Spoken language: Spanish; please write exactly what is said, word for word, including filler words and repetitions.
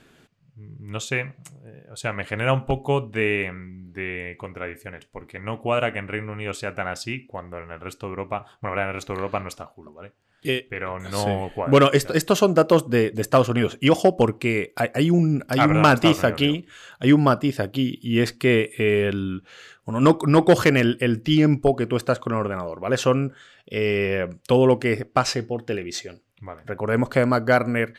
no sé, eh, o sea, me genera un poco de, de contradicciones, porque no cuadra que en Reino Unido sea tan así cuando en el resto de Europa, bueno, ahora en el resto de Europa no está Hulu, ¿vale? Eh, Pero no sí. cuadra. Bueno, esto, estos son datos de, de Estados Unidos. Y ojo, porque hay, hay un, hay ah, un matiz aquí, Unidos. hay un matiz aquí, y es que el, bueno, no, no cogen el, el tiempo que tú estás con el ordenador, ¿vale? Son eh, todo lo que pase por televisión. Vale. Recordemos que además Garner